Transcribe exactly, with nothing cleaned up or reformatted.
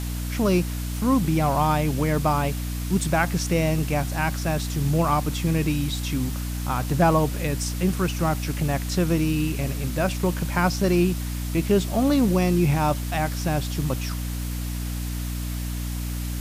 Actually, through B R I, whereby Uzbekistan gets access to more opportunities to uh, develop its infrastructure connectivity and industrial capacity, because only when you have access to mature